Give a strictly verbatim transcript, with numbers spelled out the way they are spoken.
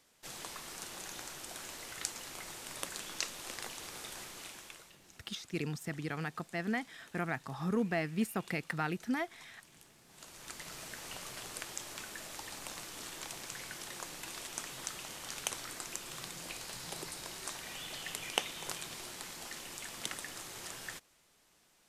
Štyri musia byť rovnako pevné, rovnako hrubé, vysoké, kvalitné.